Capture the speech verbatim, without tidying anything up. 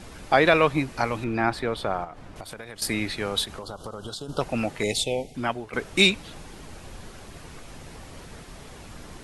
a ir a los, gim- a los gimnasios a, a hacer ejercicios y cosas, pero yo siento como que eso me aburre. Y